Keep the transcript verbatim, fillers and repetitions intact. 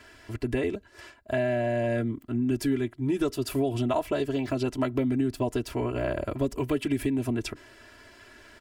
over te delen. Uh, natuurlijk niet dat we het vervolgens in de aflevering gaan zetten, maar ik ben benieuwd wat dit voor uh, wat, wat jullie vinden van dit soort.